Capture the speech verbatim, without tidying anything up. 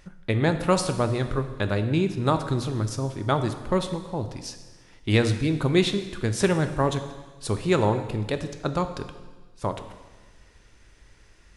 A man trusted by the emperor, and I need not concern myself about his personal qualities. He has been commissioned to consider my project, so he alone can get it adopted, thought.